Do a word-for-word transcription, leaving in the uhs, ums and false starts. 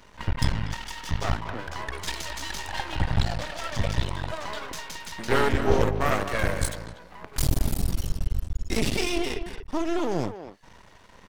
Dirty Water Podcast. Hold on.